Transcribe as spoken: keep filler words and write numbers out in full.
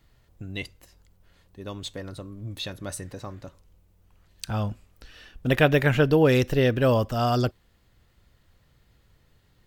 nytt. Det är de spelen som känns mest intressanta. Ja. Men det, kan, det kanske då är E tre bra att alla